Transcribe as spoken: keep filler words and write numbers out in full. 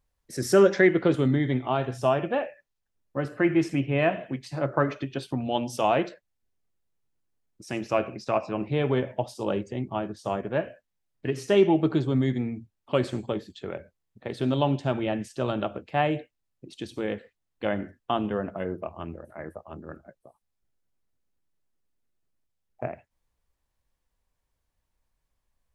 It's oscillatory because we're moving either side of it, whereas previously here, we approached it just from one side. The same side that we started on. Here, we're oscillating either side of it, but it's stable because we're moving closer and closer to it. Okay, so in the long term, we end still end up at K. It's just we're going under and over, under and over, under and over. Okay.